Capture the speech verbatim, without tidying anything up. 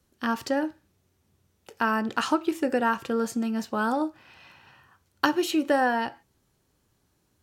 after. And I hope you feel good after listening as well. I wish you the